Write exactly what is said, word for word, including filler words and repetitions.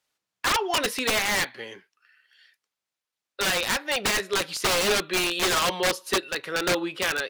I want to see that happen. Like, I think that's, like you said, it'll be, you know, almost, to, like, because I know we kind of,